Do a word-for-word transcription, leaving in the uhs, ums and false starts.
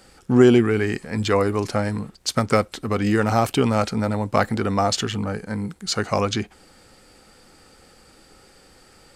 Really, really enjoyable time. Spent that about a year and a half doing that, and then I went back and did a master's in my in psychology.